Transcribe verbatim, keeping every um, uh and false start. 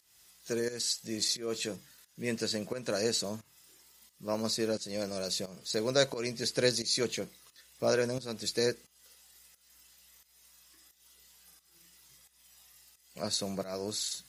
tres dieciocho. Mientras se encuentra eso, vamos a ir al Señor en oración. Segunda de Corintios tres dieciocho. Padre, venimos ante usted asombrados